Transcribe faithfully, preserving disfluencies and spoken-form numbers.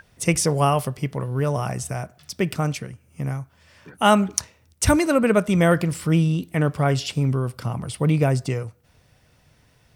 It takes a while for people to realize that. It's a big country, you know. Um, tell me a little bit about the American Free Enterprise Chamber of Commerce. What do you guys do?